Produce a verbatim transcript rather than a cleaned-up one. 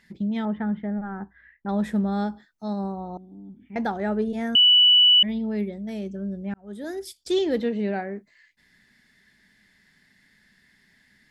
频尿上升啦，然后什么呃海岛要被淹了，是因为人类怎么怎么样？我觉得这个就是有点儿